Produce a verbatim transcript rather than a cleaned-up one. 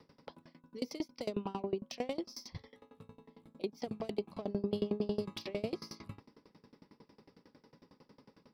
This is the Maui dress. It's a bodycon mini dress.